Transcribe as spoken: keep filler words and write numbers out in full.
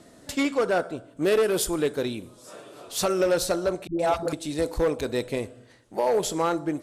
ठीक हो जाती। मेरे रसूल करीम सल्लल्लाहु अलैहि वसल्लम की आखिरी चीज़ें खोल के देखें, वो उस्मान बिन